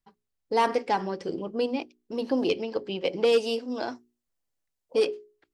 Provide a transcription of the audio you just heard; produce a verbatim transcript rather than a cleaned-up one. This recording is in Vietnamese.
làm tất cả mọi thứ một mình ấy, mình không biết mình có bị vấn đề gì không nữa. Thì